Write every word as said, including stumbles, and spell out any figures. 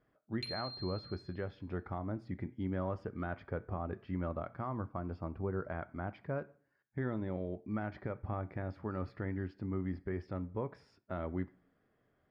Reach out to us with suggestions or comments. You can email us at matchcutpod at gmail dot com or find us on Twitter at matchcut. Here on the old Matchcut podcast, we're no strangers to movies based on books. Uh, we've